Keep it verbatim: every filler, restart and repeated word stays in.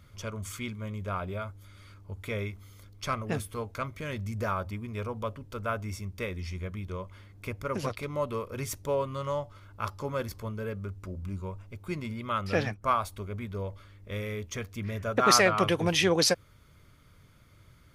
c'era un film in Italia, ok? C'hanno eh. questo campione di dati, quindi è roba tutta dati sintetici, capito? Che però in esatto. qualche modo rispondono a come risponderebbe il pubblico, e quindi gli mandano sì, in sì. pasto, capito? Eh, certi metadata. E questo è proprio, come dicevo, questa